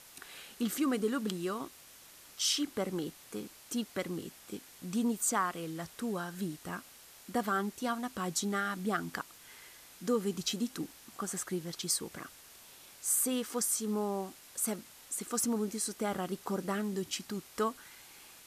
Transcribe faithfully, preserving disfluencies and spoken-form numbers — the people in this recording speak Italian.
Il fiume dell'oblio ci permette, ti permette di iniziare la tua vita davanti a una pagina bianca dove decidi tu cosa scriverci sopra. Se fossimo, se, se fossimo venuti su terra ricordandoci tutto,